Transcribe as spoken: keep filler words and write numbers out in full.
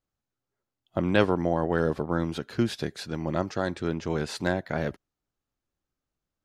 I'm never more aware of a room's acoustics than when I'm trying to enjoy a snack I have